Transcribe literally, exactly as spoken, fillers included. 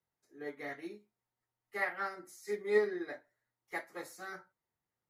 Le Gary, quarante-six mille quatre cents